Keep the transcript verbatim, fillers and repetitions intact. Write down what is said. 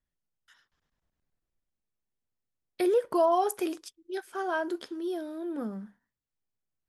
Ele gosta, ele tinha falado que me ama.